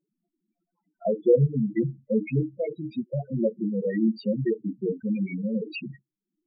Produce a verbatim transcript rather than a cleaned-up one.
Actualmente, existe participa en la primera edición de fútbol femenino de Chile.